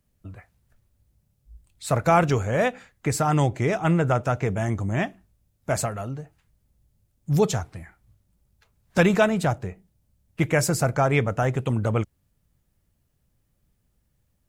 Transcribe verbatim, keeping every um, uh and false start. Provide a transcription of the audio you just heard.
دے. سرکار جو ہے کسانوں کے ان داتا کے بینک میں پیسہ ڈال دے. وہ چاہتے ہیں. طریقہ نہیں چاہتے کہ کیسے سرکار یہ بتائے کہ تم ڈبل